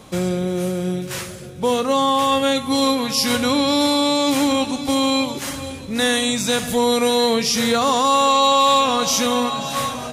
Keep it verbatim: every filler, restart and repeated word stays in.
برام گوشلوق بود نیزه فروشیاشون